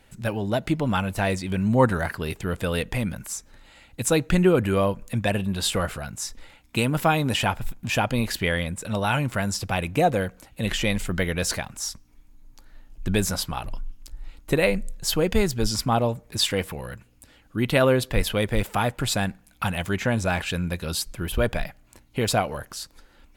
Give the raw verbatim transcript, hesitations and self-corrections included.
that will let people monetize even more directly through affiliate payments. It's like Pinduoduo embedded into storefronts, gamifying the shop- shopping experience and allowing friends to buy together in exchange for bigger discounts. The business model. Today, SwayPay's business model is straightforward. Retailers pay SwayPay five percent on every transaction that goes through SwayPay. Here's how it works.